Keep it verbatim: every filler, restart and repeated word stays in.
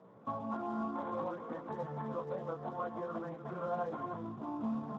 Только те, кто этот могильный край